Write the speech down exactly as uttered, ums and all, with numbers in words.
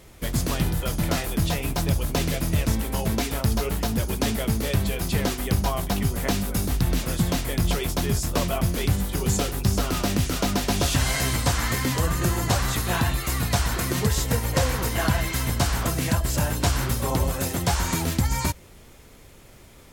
Explains the kind of change that would make an Eskimo beat on foot, that would make a vegetarian barbecue hamper. Unless you can trace this about faith to a certain sign. Shine, if you wonder what you got, if you wish that they were not on the outside looking boy.